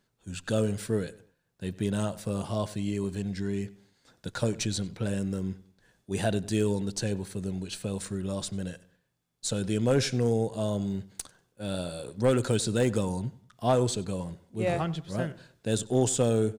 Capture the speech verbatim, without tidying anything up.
who's going through it. They've been out for half a year with injury. The coach isn't playing them. We had a deal on the table for them which fell through last minute. So the emotional um, uh, roller coaster they go on, I also go on. With yeah, one hundred percent. Right? There's also